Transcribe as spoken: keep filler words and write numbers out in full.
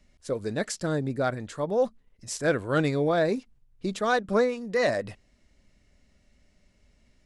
So the next time he got in trouble, instead of running away, he tried playing dead.